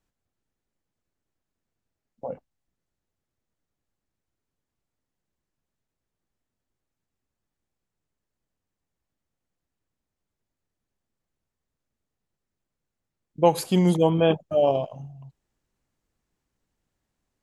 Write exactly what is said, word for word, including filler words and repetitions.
Ouais. Donc, ce qui nous emmène à,